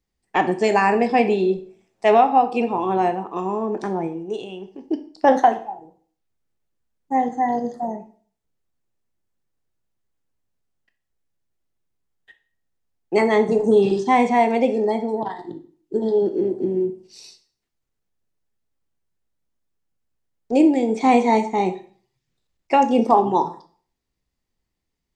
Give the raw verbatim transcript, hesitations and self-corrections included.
อาจจะเจอร้านไม่ค่อยดีแต่ว่าพอกินของอร่อยแล้วอ๋อมันอร่อยอย่างนี้เองเพิ่งเข้าใจใช่ใช่ใช่นานๆกินทีใช่ใช่ไม่ได้กินได้ทุกวันอืมอืมอืมนิดนึงใช่ใช่ใช่ก็กินพอเหมาะ